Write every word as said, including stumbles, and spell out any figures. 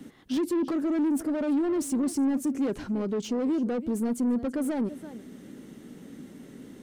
Жителю Каркаролинского района всего семнадцать лет. Молодой человек дал признательные показания.